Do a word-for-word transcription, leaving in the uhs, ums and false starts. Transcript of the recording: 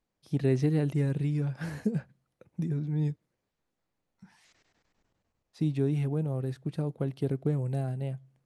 Y récele al de arriba. Dios mío. Sí, yo dije, bueno, habré escuchado cualquier huevo, nada, nea.